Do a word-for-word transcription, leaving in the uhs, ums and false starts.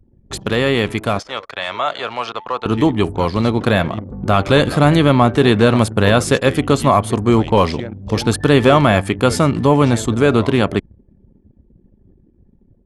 Spreja je efikasnija od krema jer može da prodre dublje u kožu nego krema. Dakle, hranjive materije derma spreja se efikasno apsorbuju u kožu. Pošto je sprej veoma efikasan, dovoljne su dve do tri aplikacije